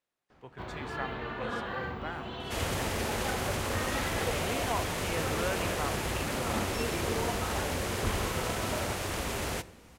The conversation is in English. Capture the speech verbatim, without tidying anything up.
Book of Two Samuel is all about. We're not here learning about the kingdom.